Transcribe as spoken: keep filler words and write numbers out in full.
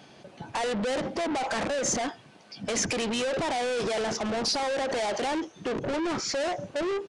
Alberto Vacarezza escribió para ella la famosa obra teatral "Tu cuna fue un